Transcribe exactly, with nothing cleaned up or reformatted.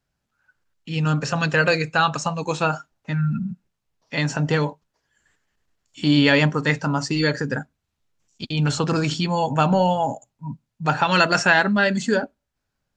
y nos empezamos a enterar de que estaban pasando cosas en, en Santiago y habían protestas masivas, etcétera. Y nosotros dijimos, vamos, bajamos a la plaza de armas de mi ciudad